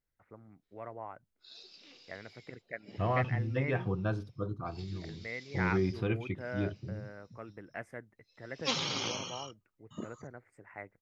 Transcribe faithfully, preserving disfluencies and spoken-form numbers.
افلام ورا بعض. يعني انا فاكر كان هو كان عشان نجح الماني. والناس اتفرجت عليه و... الماني، وما عبده بيصرفش موتة، كتير، فاهم؟ آه، قلب الاسد، التلاتة نزلوا ورا بعض والتلاتة نفس الحاجة.